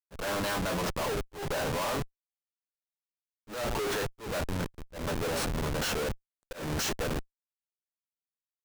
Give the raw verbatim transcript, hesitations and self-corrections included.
Reáliában most már október van, de akkor is egy próbát mindenképpen megjeleszteni a esőt. Természetesen.